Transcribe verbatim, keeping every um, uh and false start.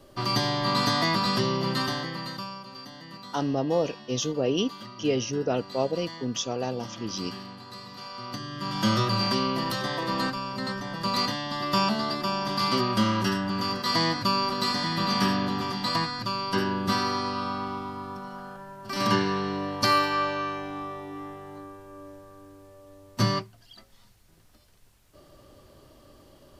Amb amor és obeït qui ajuda al pobre i consola l'afligit.